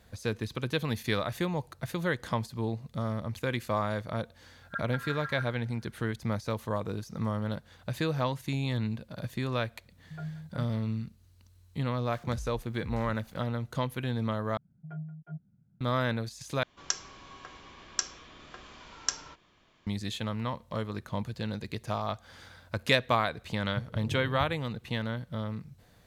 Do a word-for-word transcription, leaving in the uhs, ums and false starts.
I said this, but I definitely feel I feel more. I feel very comfortable. Uh, I'm thirty-five. I I don't feel like I have anything to prove to myself or others at the moment. I, I feel healthy, and I feel like, um, you know, I like myself a bit more, and, I, and I'm confident in my right mind. I was just like musician. I'm not overly competent at the guitar. I get by at the piano. I enjoy writing on the piano. Um,